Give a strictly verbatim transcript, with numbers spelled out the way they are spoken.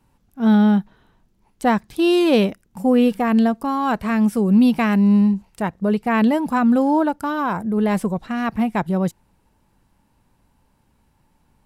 เอ่อจากที่คุยกันแล้วก็ทางศูนย์มีการจัดบริการเรื่องความรู้แล้วก็ดูแลสุขภาพให้กับเยาวชน